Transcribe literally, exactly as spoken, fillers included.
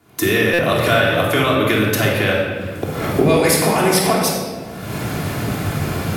Dear, okay, I feel like we're going to take a... Well, it's quite... It's quite